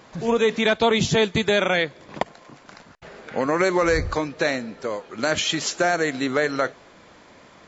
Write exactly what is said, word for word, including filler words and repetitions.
Uno dei tiratori scelti del re. Onorevole Contento, lasci stare il livello